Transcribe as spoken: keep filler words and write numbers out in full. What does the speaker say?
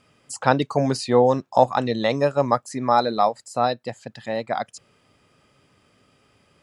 Es kann die Kommission auch eine längere maximale Laufzeit der Verträge akzeptieren.